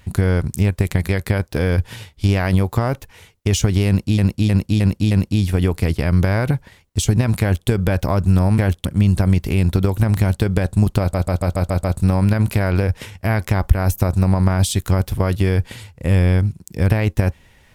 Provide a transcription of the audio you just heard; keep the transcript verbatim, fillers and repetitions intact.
értékeket, hiányokat, és hogy én ilyen, ilyen, ilyen, ilyen így vagyok egy ember, és hogy nem kell többet adnom, mint amit én tudok, nem kell többet mutatnom, nem kell elkápráztatnom a másikat, vagy rejtett